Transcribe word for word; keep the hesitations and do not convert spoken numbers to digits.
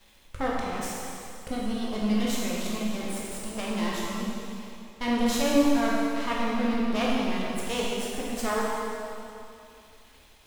protests to the administration against sixty-day nationally, and the shame of having women dead in the United States could result